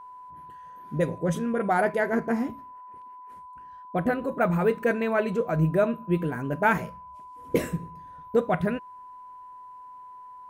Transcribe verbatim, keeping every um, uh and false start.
देखो question number बारह क्या कहता है, पठन को प्रभावित करने वाली जो अधिगम विकलांगता है तो पठन